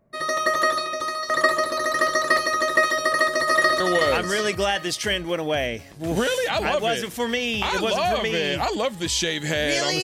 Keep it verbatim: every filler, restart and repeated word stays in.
I'm really glad this trend went away. Really? I love it. It wasn't for me. I it wasn't love for me. It. I love the shave head. Really?